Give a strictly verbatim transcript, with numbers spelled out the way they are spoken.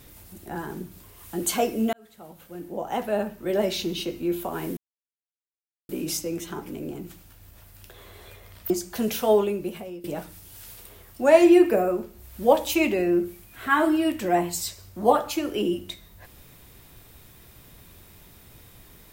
um, and take note of when whatever relationship you find these things happening in. Is controlling behaviour. Where you go, what you do, how you dress, what you eat,